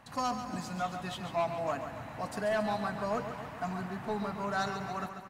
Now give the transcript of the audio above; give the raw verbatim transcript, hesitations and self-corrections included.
Club, and it's another edition of On Board. Well, today I'm on my boat, and we're going to be pulling my boat out of the water.